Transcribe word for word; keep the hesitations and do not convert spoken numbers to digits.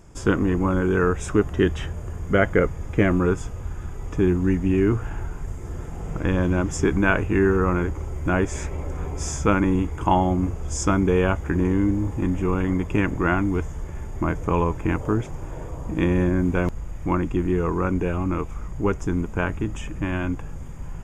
Sent me one of their Swift Hitch backup cameras to review, and I'm sitting out here on a nice sunny calm Sunday afternoon enjoying the campground with my fellow campers, and I want to give you a rundown of what's in the package and